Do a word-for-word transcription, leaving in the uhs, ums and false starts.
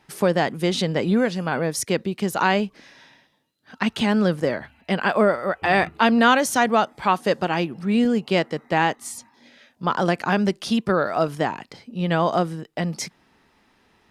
for that vision that you were talking about, Rev Skip, because I I can live there. And I, or, or I, I'm not a sidewalk prophet, but I really get that that's my, like, I'm the keeper of that, you know, of, and to